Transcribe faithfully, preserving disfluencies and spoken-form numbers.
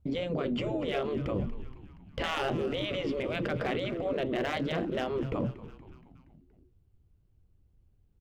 jengwa juu ya mto. Taa mbili zimeweka karibu na daraja la mto.